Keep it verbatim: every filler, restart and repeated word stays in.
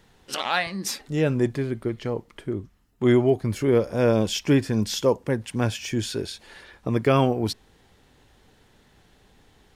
Signs. Yeah, and they did a good job too. We were walking through a, a street in Stockbridge, Massachusetts, and the government was